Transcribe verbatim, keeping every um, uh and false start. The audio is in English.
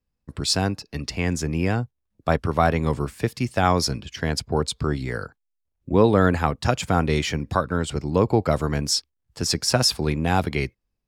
percent in Tanzania by providing over fifty thousand transports per year. We'll learn how Touch Foundation partners with local governments to successfully navigate